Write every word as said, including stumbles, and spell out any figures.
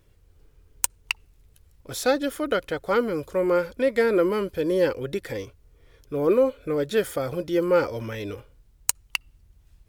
Osagyefo Doctor Kwame Nkrumah ne Ghana mampani a odi kan, na ɔno na ɔgye fa ahodie ma ɔman no.